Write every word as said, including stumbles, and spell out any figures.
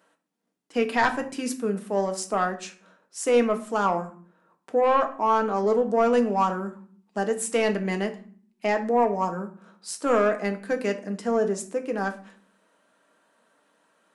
Take half a teaspoonful of starch, same of flour. Pour on a little boiling water, let it stand a minute, add more water, stir and cook it until it is thick enough